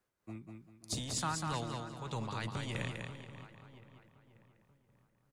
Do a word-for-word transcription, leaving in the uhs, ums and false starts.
紫山路嗰度買啲嘢